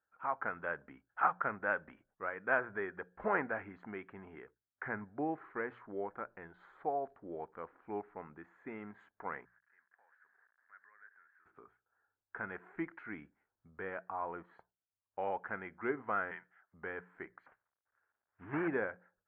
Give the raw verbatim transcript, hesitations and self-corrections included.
How can that be? How can that be? Right? That's the, the point that he's making here. Can both fresh water and salt water flow from the same spring? Can a fig tree bear olives, or can a grapevine bear figs? Neither